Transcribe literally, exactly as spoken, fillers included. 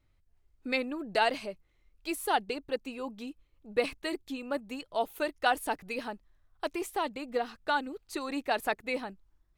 ਮੈਨੂੰ ਡਰ ਹੈ ਕੀ ਸਾਡੇ ਪ੍ਰਤੀਯੋਗੀ ਬਿਹਤਰ ਕੀਮਤ ਦੀ ਔਫ਼ਰ ਕਰ ਸਕਦੇ ਹਨ ਅਤੇ ਸਾਡੇ ਗ੍ਰਾਹਕਾਂ ਨੂੰ ਚੋਰੀ ਕਰ ਸਕਦੇ ਹਨ।